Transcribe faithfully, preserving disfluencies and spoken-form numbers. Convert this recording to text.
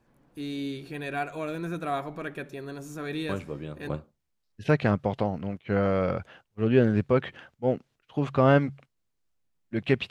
et generar órdenes de trabajo para que atiendan esas Ouais, averías. je vois bien. Ouais. En- C'est ça qui est important. Donc euh, aujourd'hui, à notre époque, bon, je trouve quand même le capitalisme